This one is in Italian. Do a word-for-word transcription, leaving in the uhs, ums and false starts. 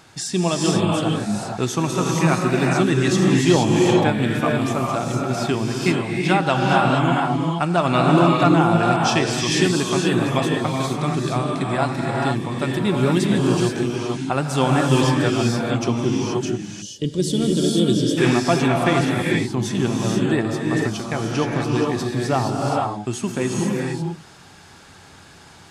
La violenza. Sono state create delle zone di esclusione, che in termini fa abbastanza impressione, che già da un anno andavano ad allontanare l'accesso sia delle favela, ma anche soltanto di, anche di altri quartieri importanti di Rio rispetto ai giochi, alla zona dove si terranno i giochi olimpici. È impressionante vedere, esiste una pagina Facebook che vi consiglio di andare a vedere, basta cercare Giocos de Esclusão su Facebook.